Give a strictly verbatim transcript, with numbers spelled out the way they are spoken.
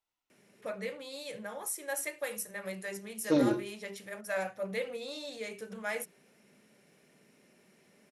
pandemia, não assim na sequência, né? Mas em dois mil e dezenove aí já tivemos a pandemia e tudo mais.